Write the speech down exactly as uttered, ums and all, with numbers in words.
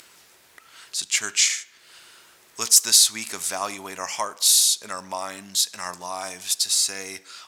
So church, let's this week evaluate our hearts and our minds and our lives to say,